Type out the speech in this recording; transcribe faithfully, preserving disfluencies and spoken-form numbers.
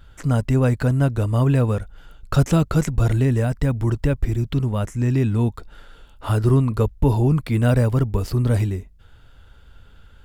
नातेवाईकांना गमावल्यावर खचाखच भरलेल्या त्या बुडत्या फेरीतून वाचलेले लोक हादरून गप्प होऊन किनाऱ्यावर बसून राहिले.